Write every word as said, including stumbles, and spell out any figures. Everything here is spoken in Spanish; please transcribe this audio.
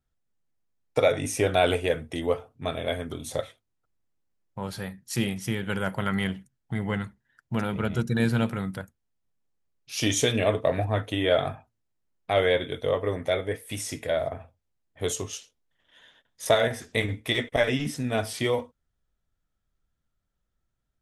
Tradicionales y antiguas maneras de endulzar. O sea, sí, sí, es verdad, con la miel. Muy bueno. Bueno, de pronto Ujú. tienes una pregunta. Sí, señor, vamos aquí a, a ver, yo te voy a preguntar de física, Jesús. ¿Sabes en qué país nació